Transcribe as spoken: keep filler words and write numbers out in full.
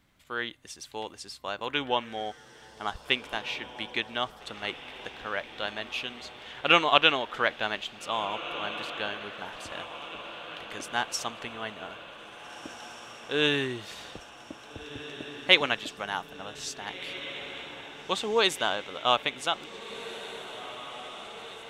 three, this is four, this is five. I'll do one more, and I think that should be good enough to make the correct dimensions. I don't know, I don't know what correct dimensions are, but I'm just going with maths here, because that's something I know. Ugh. Hate when I just run out of another stack. Also, what is that over there? Oh, I think, is that...